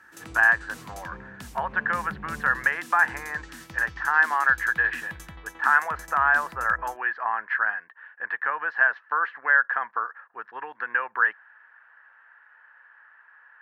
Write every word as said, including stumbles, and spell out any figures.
bags, and more. All Tecovas boots are made by hand in a time-honored tradition with timeless styles that are always on trend. And Tecovas has first wear comfort with little to no break.